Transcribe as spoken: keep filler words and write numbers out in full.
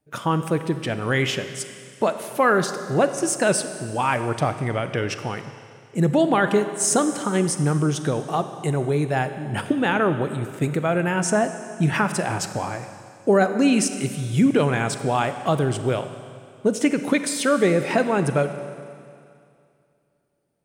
conflict of generations. But first, let's discuss why we're talking about Dogecoin. In a bull market, sometimes numbers go up in a way that no matter what you think about an asset, you have to ask why. Or at least, if you don't ask why, others will. Let's take a quick survey of headlines about